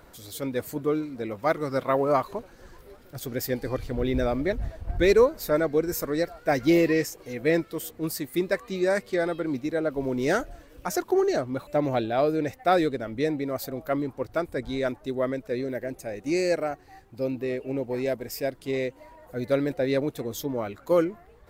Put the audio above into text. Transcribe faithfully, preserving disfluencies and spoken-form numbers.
Asociación de Fútbol de los Barrios de Rahue Bajo, a su presidente Jorge Molina también, pero se van a poder desarrollar talleres, eventos, un sinfín de actividades que van a permitir a la comunidad hacer comunidad. Estamos al lado de un estadio que también vino a hacer un cambio importante. Aquí antiguamente había una cancha de tierra donde uno podía apreciar que habitualmente había mucho consumo de alcohol.